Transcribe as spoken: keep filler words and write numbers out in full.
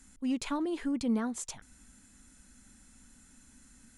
Will you tell me who denounced him?